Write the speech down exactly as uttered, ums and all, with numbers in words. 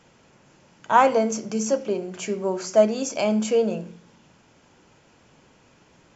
I learnt discipline through both studies and training